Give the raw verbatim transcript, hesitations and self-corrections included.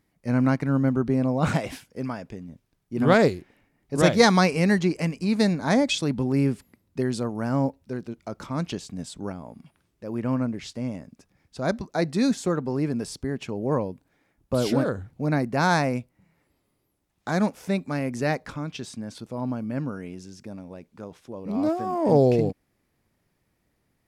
and I'm not going to remember being alive, in my opinion. You know? Right. It's right. like, yeah, my energy, and even I actually believe there's a realm, there's a consciousness realm that we don't understand. So I, I do sort of believe in the spiritual world, but sure. when, when I die, I don't think my exact consciousness with all my memories is going to like go float off. No. And, and con-